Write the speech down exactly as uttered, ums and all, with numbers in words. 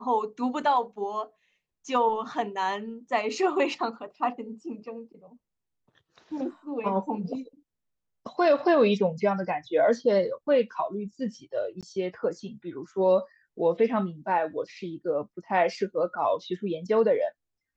后读不到博，就很难在社会上和他人竞争，这种思维恐惧。会会有一种这样的感觉，而且会考虑自己的一些特性，比如说我非常明白我是一个不太适合搞学术研究的人，